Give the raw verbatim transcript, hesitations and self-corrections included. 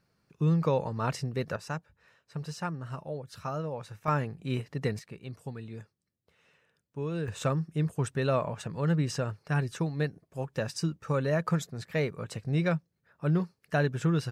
Udengård og Martin Winther Zapp, som tilsammen har over tredive års erfaring i det danske impro-miljø. Både som impro-spillere og som undervisere, der har de to mænd brugt deres tid på at lære kunstens greb og teknikker, og nu der er det besluttet sig